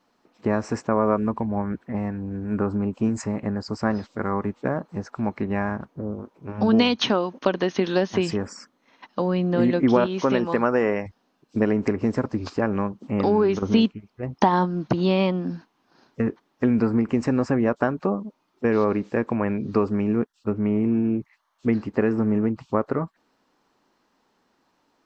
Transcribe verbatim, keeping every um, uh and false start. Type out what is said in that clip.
Ya se estaba dando como en dos mil quince, en esos años, pero ahorita es como que ya un, un Un boom. hecho, por decirlo Así así. es. Uy, no, Y- igual con el loquísimo. tema de, de la inteligencia artificial, ¿no? En Uy, sí, dos mil quince, también. eh, en dos mil quince no se veía tanto, pero ahorita como en dos mil, dos mil veintitrés, dos mil veinticuatro,